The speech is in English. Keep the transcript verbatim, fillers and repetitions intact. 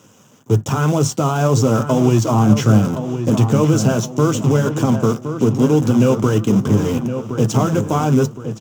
with timeless styles that are always on trend. And Tecovas has first wear comfort with little to no break-in period. It's hard to find this